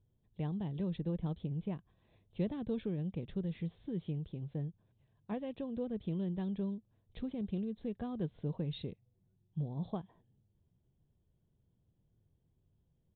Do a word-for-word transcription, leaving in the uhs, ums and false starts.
两百六十多条评价，绝大多数人给出的是四星评分。而在众多的评论当中，出现频率最高的词汇是魔幻。